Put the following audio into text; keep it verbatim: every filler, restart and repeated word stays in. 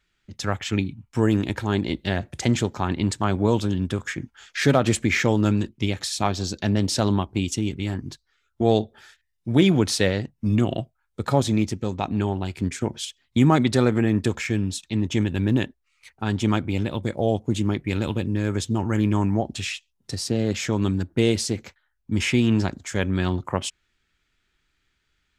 to actually bring a client, a potential client into my world and induction? Should I just be showing them the exercises and then selling my P T at the end? Well, we would say no, because you need to build that know, like, and trust. You might be delivering inductions in the gym at the minute, and you might be a little bit awkward. You might be a little bit nervous, not really knowing what to, sh- to say, showing them the basic machines like the treadmill, the cross